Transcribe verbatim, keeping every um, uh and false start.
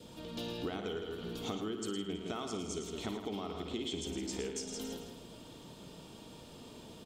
Rather, hundreds or even thousands of chemical modifications of these hits